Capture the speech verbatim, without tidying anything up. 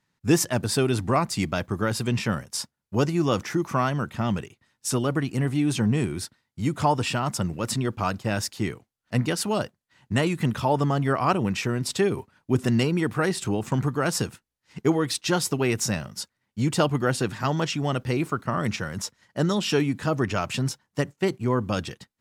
This episode is brought to you by Progressive Insurance. Whether you love true crime or comedy, celebrity interviews or news, you call the shots on what's in your podcast queue. And guess what? Now you can call them on your auto insurance too with the Name Your Price tool from Progressive. It works just the way it sounds. You tell Progressive how much you want to pay for car insurance, and they'll show you coverage options that fit your budget.